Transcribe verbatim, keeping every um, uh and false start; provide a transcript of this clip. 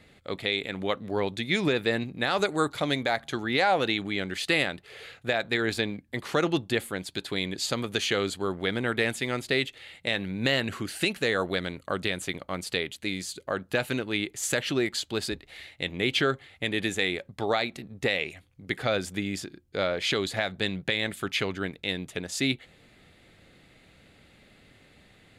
Okay, and what world do you live in? Now that we're coming back to reality, we understand that there is an incredible difference between some of the shows where women are dancing on stage and men who think they are women are dancing on stage. These are definitely sexually explicit in nature, and it is a bright day because these uh, shows have been banned for children in Tennessee.